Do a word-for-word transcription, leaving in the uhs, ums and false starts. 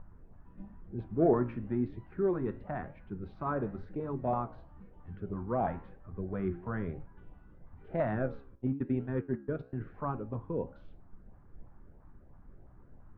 This board should be securely attached to the side of the scale box and to the right of the weigh frame. Calves need to be measured just in front of the hooks.